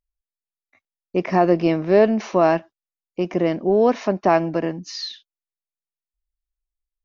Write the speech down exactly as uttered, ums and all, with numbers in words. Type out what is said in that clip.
Ik ha der gjin wurden foar, ik rin oer fan tankberens.